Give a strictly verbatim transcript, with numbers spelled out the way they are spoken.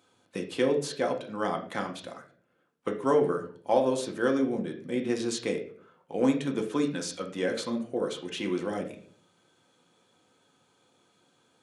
They killed, scalped, and robbed Comstock. But Grover, although severely wounded, made his escape, owing to the fleetness of the excellent horse which he was riding.